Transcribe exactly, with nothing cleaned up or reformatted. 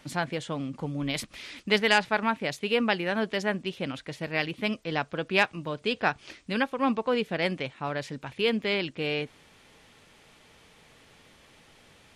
cansancios son comunes. Desde las farmacias siguen validando test de antígenos que se realicen en la propia botica, de una forma un poco diferente. Ahora es el paciente el que